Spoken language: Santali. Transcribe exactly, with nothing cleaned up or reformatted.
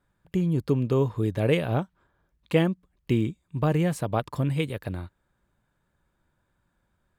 ᱴᱤ ᱧᱩᱛᱩᱢ ᱫᱚ ᱦᱩᱭ ᱫᱟᱲᱮᱭᱟᱜᱼᱟ ᱠᱮᱢᱯ ᱴᱤ ᱵᱟᱨᱭᱟ ᱥᱟᱵᱟᱫ ᱠᱷᱚᱱ ᱦᱮᱡ ᱟᱠᱟᱱᱟ ᱾